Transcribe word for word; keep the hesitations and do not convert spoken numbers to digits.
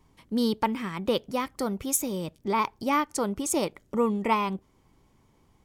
มีปัญหาเด็กยากจนพิเศษและยากจนพิเศษรุนแรง